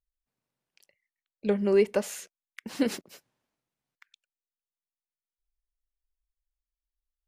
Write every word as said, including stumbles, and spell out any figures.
Los nudistas.